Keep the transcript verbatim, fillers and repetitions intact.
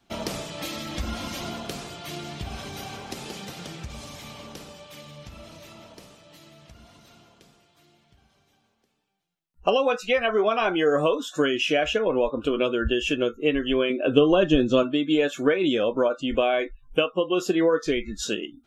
Hello once again, everyone. I'm your host, Ray Shasho, and welcome to another edition of Interviewing the Legends on B B S Radio, brought to you by the Publicity Works Agency.